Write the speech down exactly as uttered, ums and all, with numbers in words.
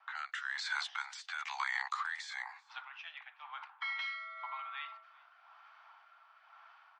countries has been steadily increasing. В заключение хотел бы поблагодарить